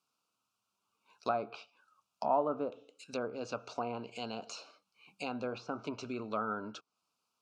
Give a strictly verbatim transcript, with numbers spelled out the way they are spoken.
Like, all of it, there is a plan in it, and there's something to be learned.